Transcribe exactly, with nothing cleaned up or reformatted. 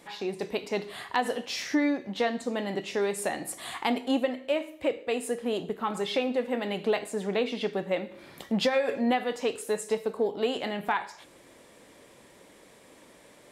She is depicted as a true gentleman in the truest sense. And even if Pip basically becomes ashamed of him and neglects his relationship with him, Joe never takes this difficultly, and in fact